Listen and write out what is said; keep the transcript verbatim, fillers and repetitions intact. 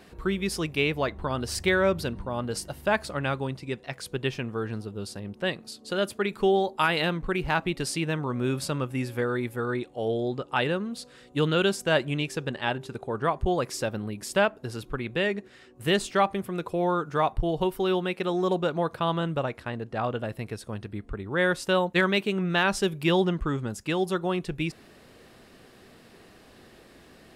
Previously gave like Pyrrhonda Scarabs and Pyrrhonda effects are now going to give Expedition versions of those same things. So that's pretty cool. I am pretty happy to see them remove some of these very, very old items. You'll notice that uniques have been added to the core drop pool, like seven League Step. This is pretty big. This dropping from the core drop pool hopefully will make it a little bit more common, but I kind of doubt it. I think it's going to be pretty rare still. They're making massive guild improvements. Guilds are going to be